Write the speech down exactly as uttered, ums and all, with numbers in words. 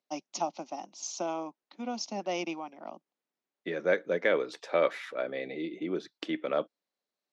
like tough events. So kudos to the eighty-one year old. Yeah, that that guy was tough. I mean, he he was keeping up